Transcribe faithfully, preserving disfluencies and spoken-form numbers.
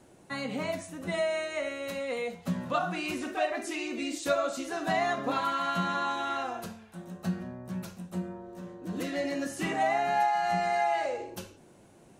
Hence the day Buffy's her favorite T V show. She's a vampire living in the city.